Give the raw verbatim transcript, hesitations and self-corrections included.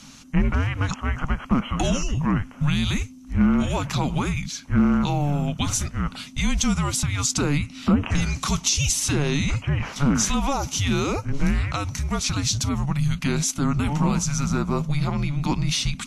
Indeed, next week's a bit special. Oh, great. Really? Yeah. Oh, I can't wait. Yeah. Oh, well, listen, you enjoy the rest of your stay in Košice, Slovakia, Indeed. And congratulations to everybody who guessed. There are no prizes as ever. We haven't even got any sheep